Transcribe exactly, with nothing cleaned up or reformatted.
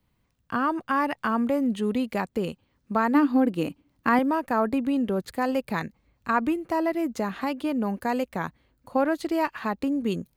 ᱟᱢ ᱟᱨ ᱟᱢᱨᱮᱱ ᱡᱩᱨᱤ ᱜᱟᱛᱮ ᱵᱟᱱᱟ ᱦᱚᱲᱜᱮ ᱟᱭᱢᱟ ᱠᱟᱹᱣᱰᱤ ᱵᱤᱱ ᱨᱳᱡᱜᱟᱨ ᱞᱮᱠᱷᱟᱱ, ᱟᱹᱵᱤᱱ ᱛᱟᱞᱟᱨᱮ ᱡᱟᱦᱟᱸᱭ ᱜᱮ ᱱᱚᱝᱠᱟ ᱞᱮᱠᱟ ᱠᱷᱚᱨᱚᱪ ᱨᱮᱭᱟᱜ ᱦᱟᱹᱴᱤᱧ ᱵᱤᱱ